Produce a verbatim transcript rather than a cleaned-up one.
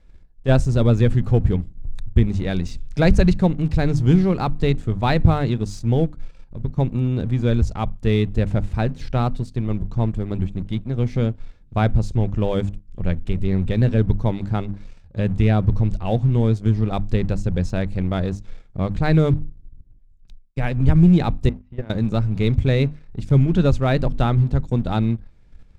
Das ist aber sehr viel Copium, bin ich ehrlich. Gleichzeitig kommt ein kleines Visual-Update für Viper, ihre Smoke bekommt ein visuelles Update, der Verfallsstatus, den man bekommt, wenn man durch eine gegnerische Viper Smoke läuft oder den generell bekommen kann, äh, der bekommt auch ein neues Visual Update, dass der besser erkennbar ist. Äh, kleine ja, ja, Mini-Update hier in Sachen Gameplay. Ich vermute, dass Riot auch da im Hintergrund an